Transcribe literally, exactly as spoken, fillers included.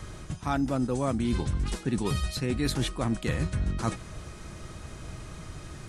한반도와 미국 그리고 세계 소식과 함께 각